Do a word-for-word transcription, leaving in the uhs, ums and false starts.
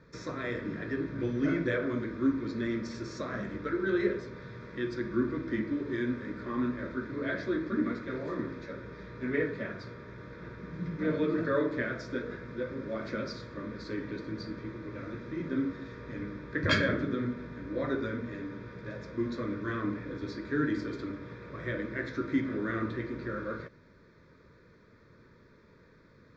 Society. I didn't believe that when the group was named Society, but it really is. It's a group of people in a common effort who actually pretty much get along with each other. And we have cats. We have little feral cats that, that watch us from a safe distance, and people go down and feed them and pick up after them and water them, and that's boots on the ground as a security system by having extra people around taking care of our cats.